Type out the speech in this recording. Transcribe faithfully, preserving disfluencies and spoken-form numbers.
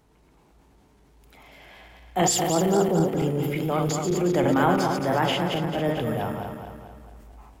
Es forma omplint filons hidrotermals de baixa temperatura.